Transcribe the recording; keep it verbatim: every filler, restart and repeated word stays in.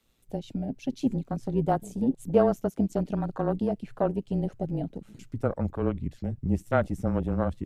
Jesteśmy przeciwni konsolidacji z Białostockim Centrum Onkologii jakichkolwiek innych podmiotów. Szpital onkologiczny nie straci samodzielności